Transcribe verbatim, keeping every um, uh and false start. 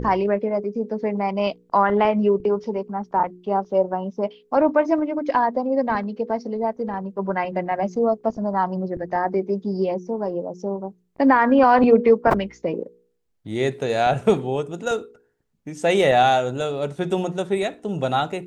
खाली बैठी रहती थी, तो फिर मैंने ऑनलाइन यूट्यूब से देखना स्टार्ट किया, फिर वहीं से। और ऊपर से मुझे कुछ आता नहीं तो नानी के पास चले जाती, नानी को बुनाई करना वैसे ही बहुत पसंद है, नानी मुझे बता देती कि ये ऐसे होगा ये वैसे होगा। तो नानी और यूट्यूब का मिक्स है ये। ये तो यार बहुत मतलब सही है यार, मतलब और फिर तुम मतलब फिर यार तुम बना के